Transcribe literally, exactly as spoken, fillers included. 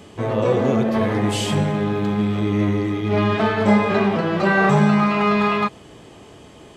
ateşi.